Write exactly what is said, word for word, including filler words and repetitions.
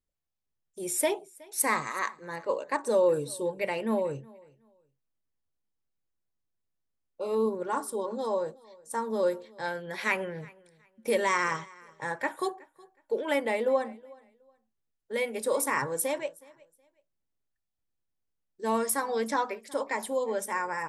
Thì xếp xả mà cậu đã cắt rồi xuống cái đáy nồi. Ừ, lót xuống rồi. Xong rồi ờ, hành thì là à, cắt khúc cũng lên đấy luôn, lên cái chỗ xả vừa xếp ấy. Rồi xong rồi cho cái chỗ cà chua vừa xào vào.